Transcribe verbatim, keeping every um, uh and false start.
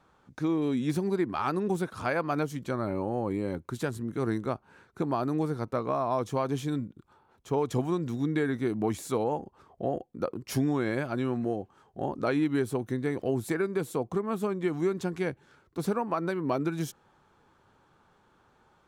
그 이성들이 많은 곳에 가야 만날 수 있잖아요. 예, 그렇지 않습니까? 그러니까 그 많은 곳에 갔다가 아, 저 아저씨는 저 저분은 누군데 이렇게 멋있어? 어, 나, 중후해? 아니면 뭐 어, 나이에 비해서 굉장히 어우 세련됐어. 그러면서 이제 우연찮게 또 새로운 만남이 만들어질 수.